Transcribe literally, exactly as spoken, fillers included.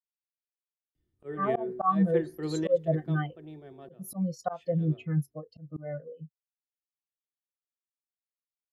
Earlier, I felt privileged to accompany my mother. This only stopped any transport temporarily.